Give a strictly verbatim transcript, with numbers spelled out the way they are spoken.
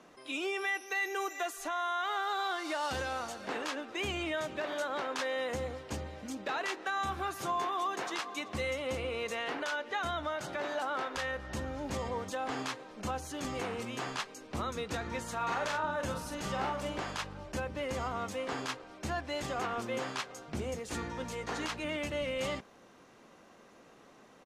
किवें तेनू दसां यारा दिल दियां गल्लां में डरदा हां सोच किते रहना जावां कल्ला मैं तू हो जा बस मेरी भावें जग सारा रुस जावे कदे आवे कदे जावे मेरे सुपने च गेड़े।